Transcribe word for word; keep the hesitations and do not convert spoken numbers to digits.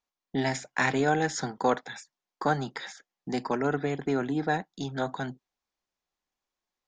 Las areolas son cortas, cónicas, de color verde oliva y no con